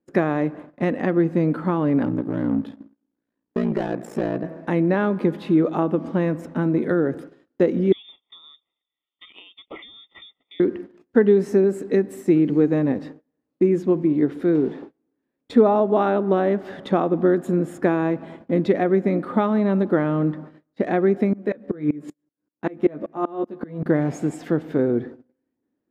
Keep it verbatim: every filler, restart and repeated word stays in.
sky and everything crawling on the ground. Then God said, I now give to you all the plants on the earth that yield fruit, produces its seed within it. These will be your food. To all wildlife, to all the birds in the sky, and to everything crawling on the ground, to everything that breathes, I give all the green grasses for food.